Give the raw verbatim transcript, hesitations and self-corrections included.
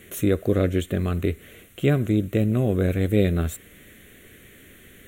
Sia courageus demandi: Kiam vi denove revenas?